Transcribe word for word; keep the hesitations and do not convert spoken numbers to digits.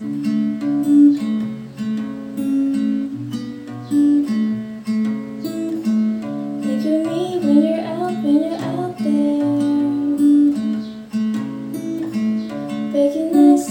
When you're out there, making nice